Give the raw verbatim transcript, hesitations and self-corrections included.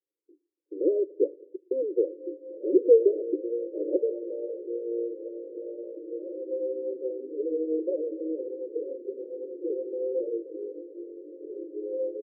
Mail check, invoices, legal documents, and other...